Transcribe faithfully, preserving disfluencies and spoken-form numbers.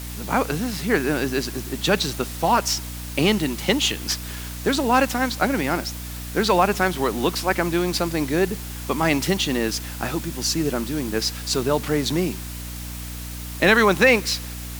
The Bible, this is here, it judges the thoughts and intentions. There's a lot of times, I'm going to be honest, there's a lot of times where it looks like I'm doing something good, but my intention is, I hope people see that I'm doing this so they'll praise me. And everyone thinks